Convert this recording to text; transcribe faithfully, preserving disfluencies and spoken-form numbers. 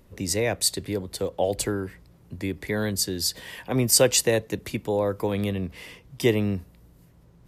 these apps to be able to alter the appearances. I mean, such that, that people are going in and getting